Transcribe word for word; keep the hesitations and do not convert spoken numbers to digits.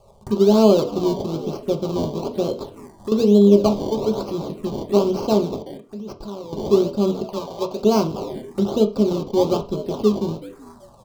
For the hour the meeting discovered Noble Church, giving them the best assistance of his strong son, and his power of seeing consequences at a glance, and so coming to a rapid decision.